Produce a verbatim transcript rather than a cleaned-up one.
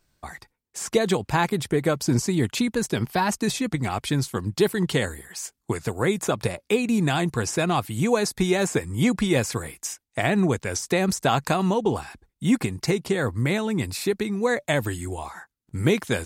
Schedule package pickups and see your cheapest and fastest shipping options from different carriers, with rates up to eighty-nine percent off U S P S and U P S rates. And with the Stamps dot com mobile app, you can take care of mailing and shipping wherever you are. Make the